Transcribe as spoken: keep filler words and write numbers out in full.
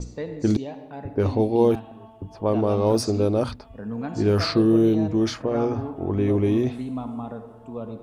Der Horror zweimal raus in der Nacht. Wieder schön Durchfall. Ole, ole.